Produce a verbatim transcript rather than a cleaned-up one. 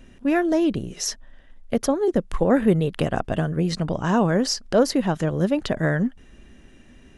We are ladies. It's only the poor who need get up at unreasonable hours, those who have their living to earn.